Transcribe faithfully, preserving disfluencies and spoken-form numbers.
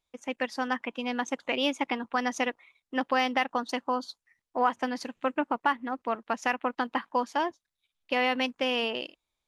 hay personas que tienen más experiencia, que nos pueden hacer, nos pueden dar consejos, o hasta nuestros propios papás, ¿no? Por pasar por tantas cosas, que obviamente